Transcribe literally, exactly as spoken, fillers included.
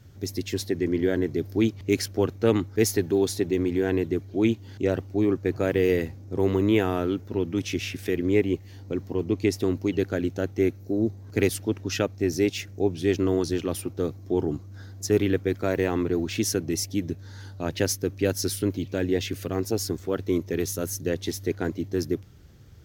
peste cinci sute de milioane de pui, exportăm peste două sute de milioane de pui, iar puiul pe care România îl produce și fermierii îl produc este un pui de calitate cu crescut cu șaptezeci, optzeci, nouăzeci la sută porumb. Țările pe care am reușit să deschid această piață sunt Italia și Franța, sunt foarte interesați de aceste cantități de